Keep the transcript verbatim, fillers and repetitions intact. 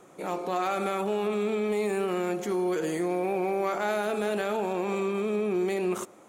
أطعمهم من جوع وآمنهم من خوف.